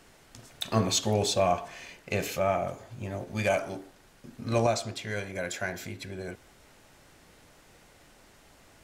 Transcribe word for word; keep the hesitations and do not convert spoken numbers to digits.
on the scroll saw, if uh, you know, we got the less material, you got to try and feed through the